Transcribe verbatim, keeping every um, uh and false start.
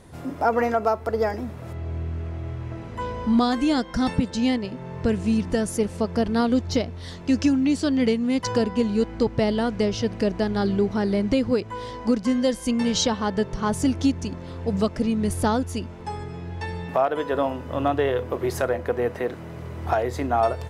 ਆਪਣੇ ਨਾਲ ਵਾਪਰ ਜਾਣੀ। ਮਾਂ ਦੀਆਂ ਅੱਖਾਂ ਭਿੱਜੀਆਂ ਨੇ पर वीर का सिर फकर नाल उच्च है, क्योंकि उन्नीस सौ नड़िनवे करगिल युद्ध तो पहला दहशतगर्दां नाल लोहा लैंदे हुए गुरजिंदर सिंह ने शहादत हासिल की थी। वो वखरी मिसाल सी। बाद में जदों उन्हां दे ऑफिसर रैंक दे इत्थे आए सी नाल